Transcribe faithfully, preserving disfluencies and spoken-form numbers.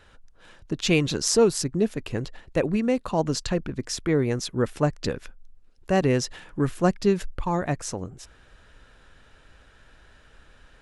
The change is so significant that we may call this type of experience reflective. That is, reflective par excellence.